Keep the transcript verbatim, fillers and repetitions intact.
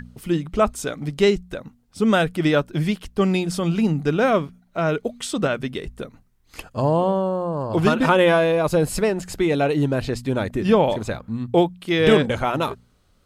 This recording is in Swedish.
flygplatsen vid gaten så märker vi att Victor Nilsson Lindelöf är också där vid gaten. Oh, och vi han, be- han är alltså en svensk spelare i Manchester United, ja, ska vi säga. Mm. Och, eh, dunderstjärna.